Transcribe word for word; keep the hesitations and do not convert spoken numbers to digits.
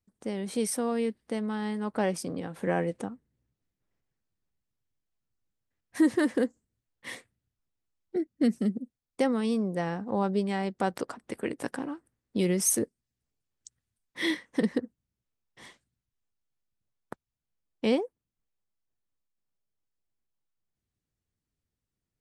ってるし、そう言って前の彼氏には振られた。でもいいんだ。お詫びに iPad 買ってくれたから。許す。え